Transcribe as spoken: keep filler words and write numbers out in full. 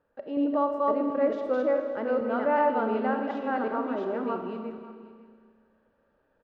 Inbox refresh कर आणि नव्या ईमेलाविषयी माहिती मिळव.